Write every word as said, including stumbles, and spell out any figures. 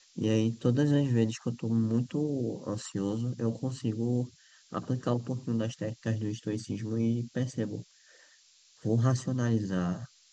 E aí, todas as vezes que eu estou muito ansioso, eu consigo aplicar um pouquinho das técnicas do estoicismo e percebo, vou racionalizar,